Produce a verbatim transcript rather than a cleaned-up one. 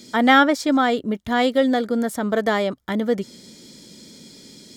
അനാവശ്യമായി മിഠായികൾ നൽകുന്ന സമ്പ്രദായം അനുവദി